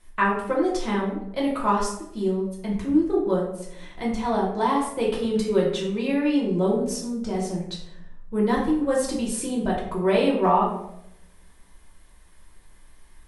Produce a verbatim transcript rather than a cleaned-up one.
out from the town and across the fields and through the woods, until at last they came to a dreary, lonesome desert, where nothing was to be seen but gray rock